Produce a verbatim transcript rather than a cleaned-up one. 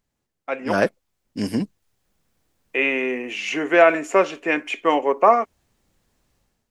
à Lyon. Ouais. Mhm. Et je vais à l'INSA, j'étais un petit peu en retard.